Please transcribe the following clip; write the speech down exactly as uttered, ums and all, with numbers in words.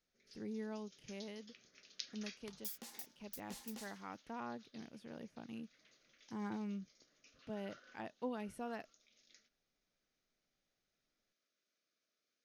three-year-old kid, and the kid just kept asking for a hot dog, and it was really funny. Um, but I oh I saw that